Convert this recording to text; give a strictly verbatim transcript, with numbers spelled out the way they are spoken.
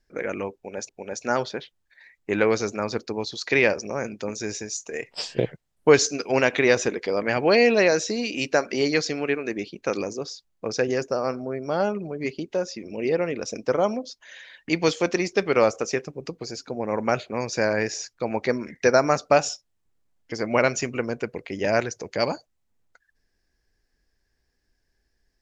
regaló un, es- un schnauzer y luego ese schnauzer tuvo sus crías, ¿no? Entonces, este, Sí. pues n- una cría se le quedó a mi abuela y así, y, tam- y ellos sí murieron de viejitas las dos. O sea, ya estaban muy mal, muy viejitas y murieron y las enterramos. Y pues fue triste, pero hasta cierto punto pues es como normal, ¿no? O sea, es como que m- te da más paz que se mueran simplemente porque ya les tocaba.